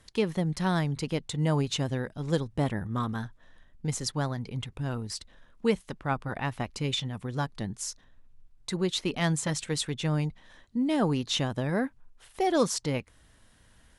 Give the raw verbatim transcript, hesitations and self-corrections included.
"Give them time to get to know each other a little better, Mamma," Missus Welland interposed, with the proper affectation of reluctance. To which the ancestress rejoined, "Know each other? Fiddlestick!